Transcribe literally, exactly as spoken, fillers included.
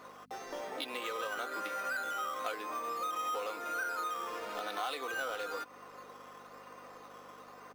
இன்னைக்கு எவ்வளோ வேணா குடி, அழு, புலம்பு, அந்த நாளைக்கு ஒழுங்கா வேலையை போகும்.